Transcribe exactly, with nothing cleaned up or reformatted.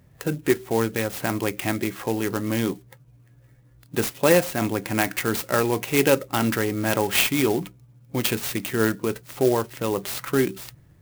before the assembly can be fully removed. Display assembly connectors are located under a metal shield, which is secured with four Phillips screws.